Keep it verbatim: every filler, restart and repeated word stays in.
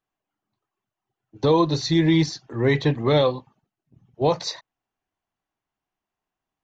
Though the series rated well, What's